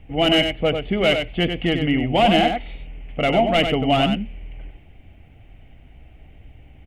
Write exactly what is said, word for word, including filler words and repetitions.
one x plus two x just gives me one x, but I won't write the one.